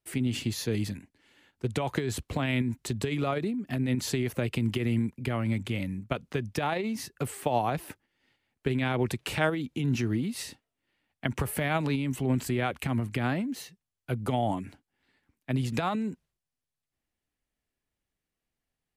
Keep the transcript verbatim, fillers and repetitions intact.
finish his season. The Dockers plan to deload him and then see if they can get him going again. But the days of Fyfe being able to carry injuries and profoundly influence the outcome of games are gone. And he's done